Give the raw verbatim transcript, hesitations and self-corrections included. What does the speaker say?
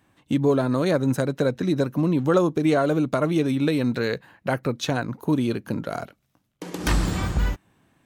Ebola நோய் அதன் சரித்திரத்தில் இதற்கு முன் இவ்வளவு பெரிய அளவில் பரவியது இல்லை என்று டாக்டர் சான் கூறியிருக்கின்றார்.